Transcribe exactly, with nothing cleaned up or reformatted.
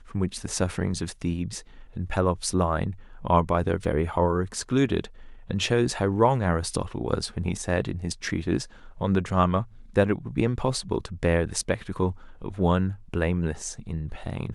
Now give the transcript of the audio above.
from which the sufferings of Thebes and Pelops' line are by their very horror excluded, and shows how wrong Aristotle was when he said in his treatise on the drama that it would be impossible to bear the spectacle of one blameless in pain.